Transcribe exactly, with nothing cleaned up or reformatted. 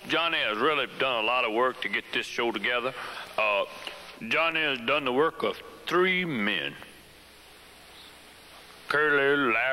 Johnny has really done a lot of work to get this show together. Uh, Johnny has done the work of three men. Curly, Larry,